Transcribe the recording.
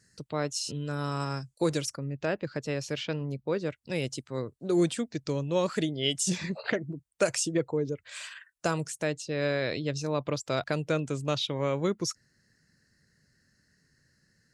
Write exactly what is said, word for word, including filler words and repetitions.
поступать на кодерском этапе, хотя я совершенно не кодер. Ну, я типа, ну, учу Python, ну, охренеть, как бы так себе кодер. Там, кстати, я взяла просто контент из нашего выпуска.